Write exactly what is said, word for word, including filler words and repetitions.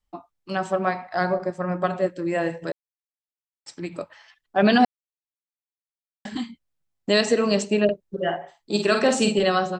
una forma, algo que forme parte de tu vida después. Explico. Al menos debe ser un estilo de vida. Y creo que sí tiene bastante